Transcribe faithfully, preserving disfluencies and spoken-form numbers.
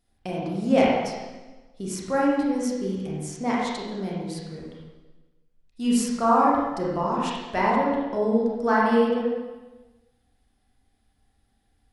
And yet, he sprang to his feet and snatched at the manuscript. You scarred, debauched, battered old gladiator!